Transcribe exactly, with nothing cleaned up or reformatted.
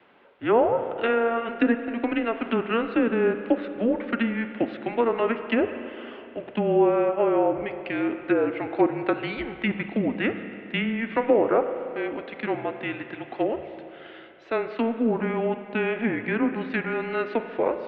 Ja, eh, direkt när du kommer innanför dörren så är det ett påskbord, för det är ju påsk om bara några veckor. Och då eh, har jag mycket där från Karin Dahlin, D B K D. Det är ju från Vara eh, och tycker om att det är lite lokalt. Sen så går du åt eh, höger och då ser du en eh, soffa